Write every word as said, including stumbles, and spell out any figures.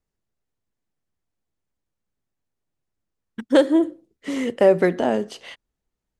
É verdade.